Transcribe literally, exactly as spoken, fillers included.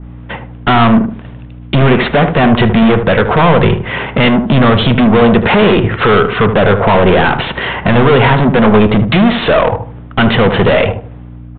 um, you would expect them to be of better quality, and you know he'd be willing to pay for, for better quality apps, and there really hasn't been a way to do so until today.